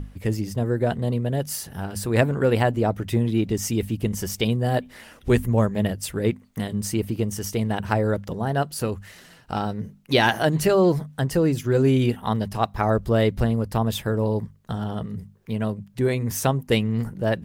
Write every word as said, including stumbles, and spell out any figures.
because he's never gotten any minutes. Uh, so we haven't really had the opportunity to see if he can sustain that with more minutes, right? And see if he can sustain that higher up the lineup. So um, yeah, until until he's really on the top power play, playing with Thomas Hertl, um, you know, doing something that